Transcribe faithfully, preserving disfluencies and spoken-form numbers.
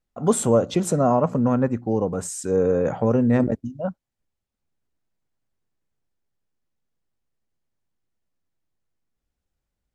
بص، هو تشيلسي انا اعرفه ان هو نادي كوره، بس آه، حوار ان هي مدينه.